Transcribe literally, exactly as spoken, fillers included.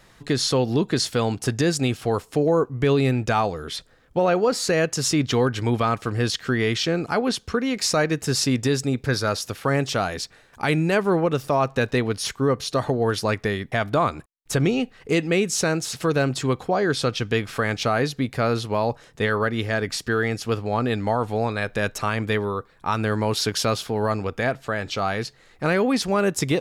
Lucas sold Lucasfilm to Disney for four billion dollars. While I was sad to see George move on from his creation, I was pretty excited to see Disney possess the franchise. I never would have thought that they would screw up Star Wars like they have done. To me, it made sense for them to acquire such a big franchise because, well, they already had experience with one in Marvel, and at that time they were on their most successful run with that franchise. And I always wanted to get